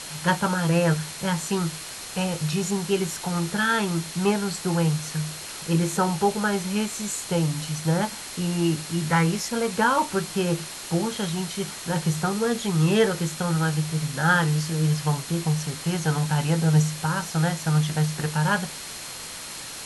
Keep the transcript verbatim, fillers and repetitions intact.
Gato amarelo é assim, é, dizem que eles contraem menos doença. Eles são um pouco mais resistentes, né? E, e daí isso é legal, porque, poxa, a gente, a questão não é dinheiro, a questão não é veterinário, isso eles vão ter com certeza, eu não estaria dando esse passo, né? Se eu não estivesse preparada.